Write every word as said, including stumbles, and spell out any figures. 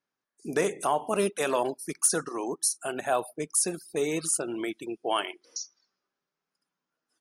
They operate along fixed routes and have fixed fares and meeting points.